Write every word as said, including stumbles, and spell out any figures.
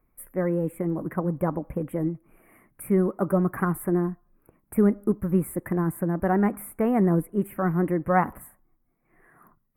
variation, what we call a double pigeon, to a Gomukhasana, to an Upavisa Konasana, but I might stay in those each for one hundred breaths.